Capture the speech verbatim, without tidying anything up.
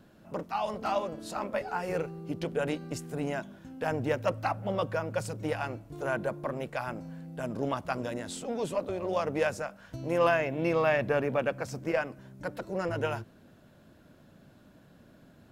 bertahun-tahun sampai akhir hidup dari istrinya. Dan dia tetap memegang kesetiaan terhadap pernikahan dan rumah tangganya. Sungguh suatu luar biasa. Nilai-nilai daripada kesetiaan, ketekunan adalah